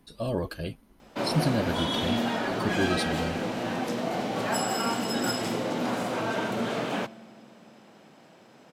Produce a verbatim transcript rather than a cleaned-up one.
Oh, okay. Something never did came. Could do this all day.